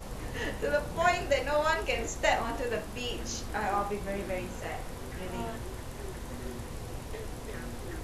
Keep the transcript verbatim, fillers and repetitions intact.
To the point that no one can step onto the beach. I'll be very, very sad. Really.